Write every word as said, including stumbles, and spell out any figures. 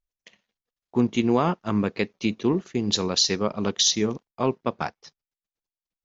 Continuà amb aquest títol fins a la seva elecció al papat.